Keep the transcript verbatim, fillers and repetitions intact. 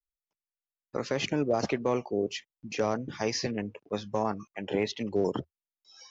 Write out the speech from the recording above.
Professional basketball coach John Hyacinthe was born and raised in Gore.